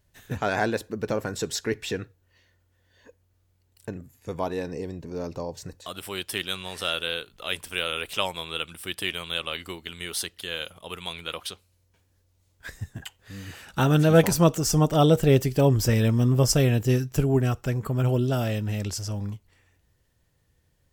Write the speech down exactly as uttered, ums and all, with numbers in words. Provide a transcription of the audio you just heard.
Jag hade hellre betalat för en subscription än för varje individuellt avsnitt. Ja, du får ju tydligen någon så här, ja, inte för att göra reklam om det där, men du får ju tydligen någon jävla Google Music-abonnemang där också. Mm. Ja, men det verkar som att, som att alla tre tyckte om serien, men vad säger ni? Tror ni att den kommer hålla en hel säsong?